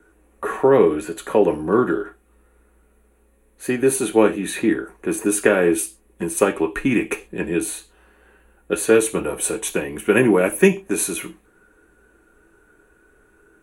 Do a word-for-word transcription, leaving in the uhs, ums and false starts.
crows. It's called a murder. See, this is why he's here, because this guy is encyclopedic in his assessment of such things. But anyway, I think this is